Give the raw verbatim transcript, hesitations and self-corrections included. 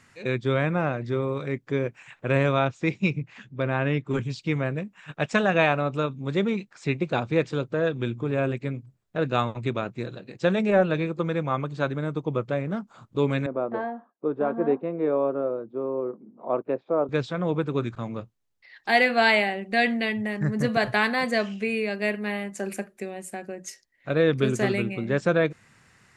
अ, जो है ना, जो एक रहवासी बनाने की कोशिश की मैंने। अच्छा लगा यार, मतलब मुझे भी सिटी काफी अच्छा लगता है बिल्कुल यार, लेकिन यार गांव की बात ही अलग है। चलेंगे यार, लगेगा तो मेरे मामा की शादी, मैंने तुमको बताई ना, दो महीने बाद है। हाँ तो हाँ जाके हाँ। देखेंगे, और जो ऑर्केस्ट्रा ऑर्केस्ट्रा ना, वो भी तुमको दिखाऊंगा। अरे वाह यार, डन डन डन, मुझे बताना जब भी, अगर मैं चल सकती हूँ ऐसा कुछ। अरे तो बिल्कुल चलेंगे। बिल्कुल, जैसा रहेगा